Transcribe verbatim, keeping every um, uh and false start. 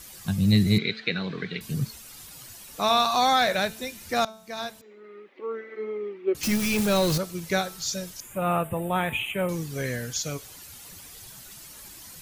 I mean, it, it's getting a little ridiculous. Uh, all right, I think I've gotten through the few emails that we've gotten since uh, the last show there. So